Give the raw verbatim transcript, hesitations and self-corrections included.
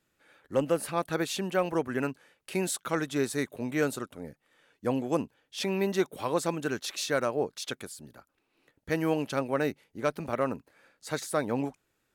런던 상하탑의 심장부로 불리는 킹스 컬리지에서의 공개 연설을 통해 영국은 식민지 과거사 문제를 직시하라고 지적했습니다. 펜유옹 장관의 이 같은 발언은 사실상 영국